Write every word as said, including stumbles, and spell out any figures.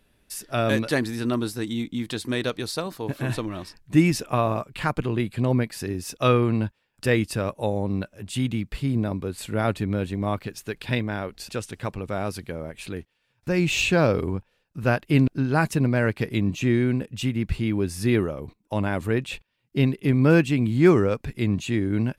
Um, uh, James, these are numbers that you, you've just made up yourself or from somewhere else? These are Capital Economics' own data on G D P numbers throughout emerging markets that came out just a couple of hours ago, actually. They show that in Latin America in June, G D P was zero on average. In emerging Europe in June,